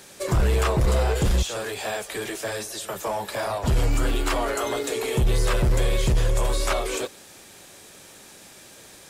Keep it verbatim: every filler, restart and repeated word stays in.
Money on black, shorty half cutie face, this my phone call. You a pretty card, I'ma take it, this ain't bitch. Don't stop,